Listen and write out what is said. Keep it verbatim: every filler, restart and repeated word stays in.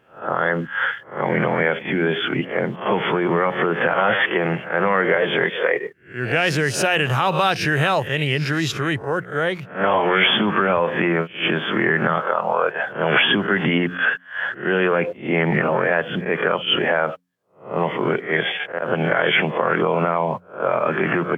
I'm, well, we know we have two this weekend. Hopefully we're up for the task, and I know our guys are excited. Your guys are excited. How about your health? Any injuries to report, Greg? No, we're super healthy, which is weird, knock on wood. And we're super deep. Really like the game. You know, we had some pickups. We have, I don't know if we have seven guys from Fargo now. Uh, a good group of